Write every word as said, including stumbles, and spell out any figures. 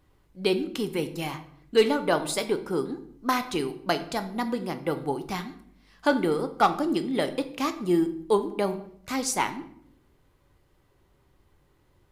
Đến khi về nhà, người lao động sẽ được hưởng ba triệu bảy trăm năm mươi nghìn đồng mỗi tháng. Hơn nữa còn có những lợi ích khác như ốm đau, thai sản.